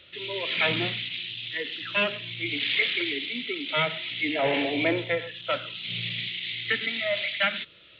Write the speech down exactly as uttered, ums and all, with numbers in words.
Tomorrow, Heine, because he is taking a leading part in our momentous study. Setting an example.